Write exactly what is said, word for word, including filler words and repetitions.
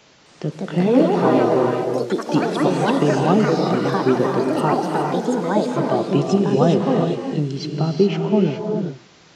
The Cracker the wife with the part about beating wife in his babish corner.